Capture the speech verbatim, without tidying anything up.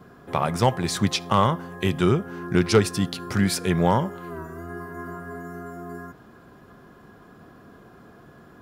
Par exemple, les switches un et deux, le joystick plus et moins,